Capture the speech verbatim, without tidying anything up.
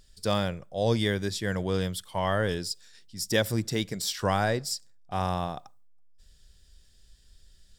done all year this year in a Williams car is he's definitely taken strides. Uh,